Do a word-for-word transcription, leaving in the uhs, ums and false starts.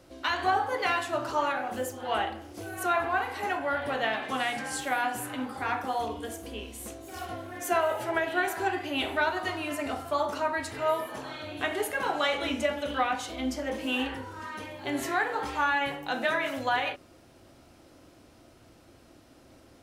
I love the natural color of this wood, so I want to kind of work with it when I distress and crackle this piece. So for my first coat of paint, rather than using a full coverage coat, I'm just going to lightly dip the brush into the paint and sort of apply a very light